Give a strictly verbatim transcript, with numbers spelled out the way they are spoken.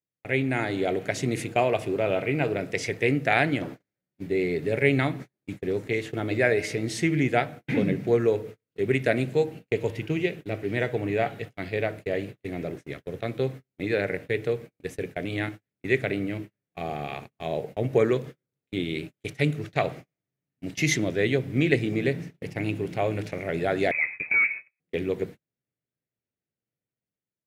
reina y a lo que ha significado la figura de la reina durante setenta años de, de reinado, y creo que es una medida de sensibilidad con el pueblo eh, británico que constituye la primera comunidad extranjera que hay en Andalucía. Por lo tanto, medida de respeto, de cercanía y de cariño a, a, a un pueblo que, que está incrustado. Muchísimos de ellos, miles y miles, están incrustados en nuestra realidad diaria, que es lo que